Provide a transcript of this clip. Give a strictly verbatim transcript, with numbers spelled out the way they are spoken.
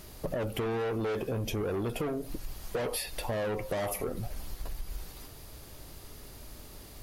A door led into a little, white-tiled bathroom.